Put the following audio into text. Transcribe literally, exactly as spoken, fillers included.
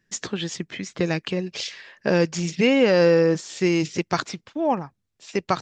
ministre, je sais plus c'était laquelle, euh, disait euh, c'est c'est parti pour là. C'est parti